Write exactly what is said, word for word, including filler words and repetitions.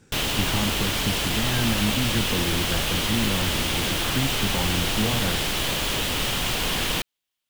The conflicts in Sudan and Egypt believe that the Nile will decrease the volume of water